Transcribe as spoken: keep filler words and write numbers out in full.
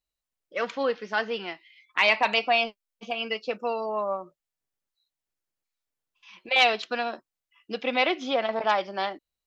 Eu fui, fui sozinha. Aí acabei conhecendo, tipo. Meu, tipo, no, no primeiro dia, na verdade, né?